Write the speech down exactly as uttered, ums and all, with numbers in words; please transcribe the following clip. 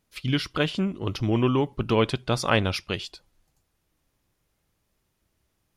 Viele sprechen und Monolog bedeutet, dass einer spricht.